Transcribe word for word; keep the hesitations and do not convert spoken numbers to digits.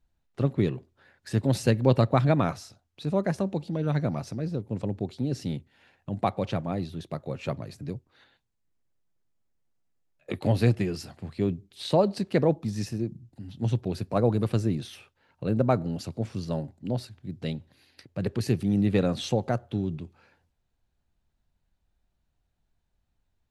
tranquilo. Você consegue botar com argamassa. Você vai gastar um pouquinho mais de argamassa, mas eu, quando eu falo um pouquinho, é assim, é um pacote a mais, dois pacotes a mais, entendeu? É, com certeza, porque eu- só de você quebrar o piso, e você, vamos supor, você paga alguém pra fazer isso. Além da bagunça, confusão, nossa, que tem. Pra depois você vir nivelando, socar tudo.